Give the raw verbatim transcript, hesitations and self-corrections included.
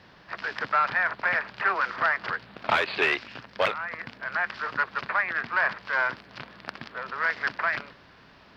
It's about half past two in Frankfurt. I see. Well, I, and that's the, the, the plane is left. Uh, the, the regular plane